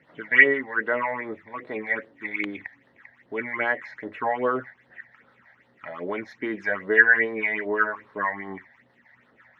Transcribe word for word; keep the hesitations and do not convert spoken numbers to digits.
Today we're down looking at the WinMax controller. Uh, wind speeds are varying anywhere from